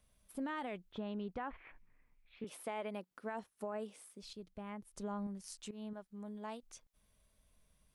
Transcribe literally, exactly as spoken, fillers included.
"What's the matter, Jamie Duff?" she said in a gruff voice as she advanced along the stream of moonlight.